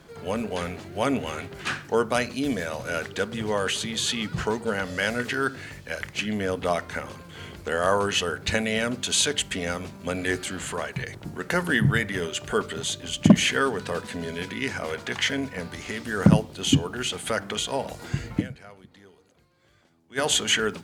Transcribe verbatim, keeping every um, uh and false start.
one one one one or by email at w r c c program manager at gmail dot com. Their hours are ten a.m. to six p.m. Monday through Friday. Recovery Radio's purpose is to share with our community how addiction and behavioral health disorders affect us all and how we deal with them. We also share the